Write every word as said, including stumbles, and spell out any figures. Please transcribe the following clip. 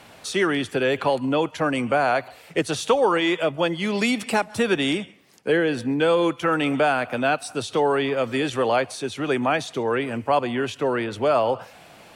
series today called No Turning Back. It's a story of when you leave captivity, there is no turning back, and that's the story of the Israelites. It's really my story and probably your story as well.